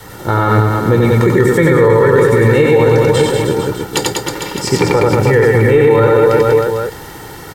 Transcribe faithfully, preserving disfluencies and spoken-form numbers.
Um, when you put your finger over it, if you enable it, you see the button here, if you enable it,